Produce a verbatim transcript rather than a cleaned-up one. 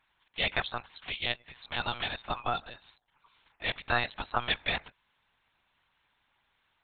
και έκαψαν τις φλεγέτες με αναμένες λαμπάδες. Έπειτα έσπασαν με πέτρα